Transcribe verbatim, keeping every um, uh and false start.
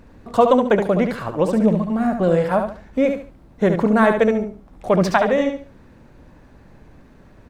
เขาต้องเป็นคนที่ขาดรสนิยมมากๆเลยครับนี่เห็นคุณนายเป็นคนใช้ได้